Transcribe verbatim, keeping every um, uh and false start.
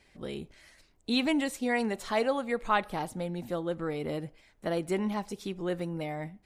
Even just hearing the title of your podcast made me feel liberated, that I didn't have to keep living there